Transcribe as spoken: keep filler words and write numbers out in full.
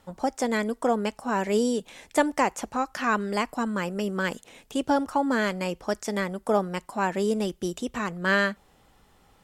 พจนานุกรม Macquarie จำกัดเฉพาะคำและความหมายใหม่ๆที่เพิ่มเข้ามาในพจนานุกรม Macquarie ในปีที่ผ่านมา